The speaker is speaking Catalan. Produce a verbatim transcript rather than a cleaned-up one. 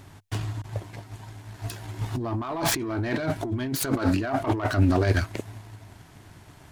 La mala filanera comença a vetllar per la Candelera.